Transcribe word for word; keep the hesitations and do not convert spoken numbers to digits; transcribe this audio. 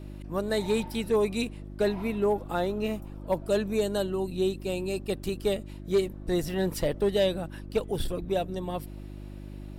वरना यही चीज़ होगी, कल भी लोग आएंगे और कल भी है ना लोग यही कहेंगे कि ठीक है ये प्रेसिडेंट सेट हो जाएगा, क्या उस वक्त भी आपने माफ़